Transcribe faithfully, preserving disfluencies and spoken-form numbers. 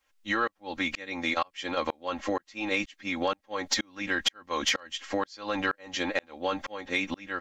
Europe will be getting the option of a one hundred fourteen horsepower one point two liter turbocharged four-cylinder engine and a one point eight liter